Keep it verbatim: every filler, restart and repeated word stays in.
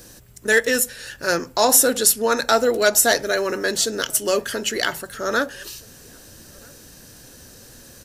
There is um, also just one other website that I want to mention. That's Low Country Africana.